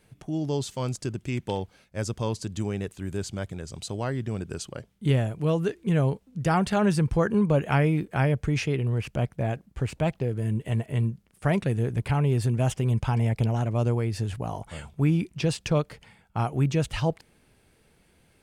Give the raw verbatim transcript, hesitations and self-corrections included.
pool those funds to the people as opposed to doing it through this mechanism. So why are you doing it this way? Yeah, well, the, you know, downtown is important, but I, I appreciate and respect that perspective. And, and, and frankly, the, the county is investing in Pontiac in a lot of other ways as well. Right. We just took, uh, we just helped